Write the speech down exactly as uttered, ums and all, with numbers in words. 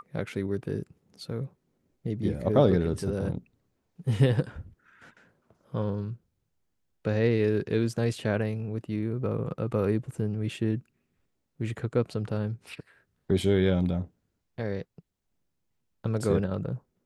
actually worth it. So maybe yeah, you could I'll probably get it at some that. point. Yeah. Um, but hey, it, it was nice chatting with you about about Ableton. We should we should cook up sometime. For sure, yeah, I'm down. All right, I'm gonna go now though.